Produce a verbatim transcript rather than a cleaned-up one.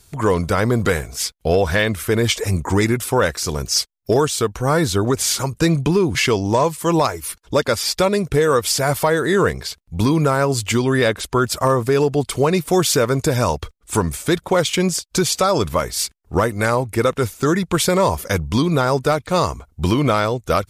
Grown diamond bands, all hand-finished and graded for excellence. Or surprise her with something blue she'll love for life, like a stunning pair of sapphire earrings. Blue Nile's jewelry experts are available twenty-four seven to help, from fit questions to style advice. Right now, get up to thirty percent off at Blue Nile dot com. Blue Nile dot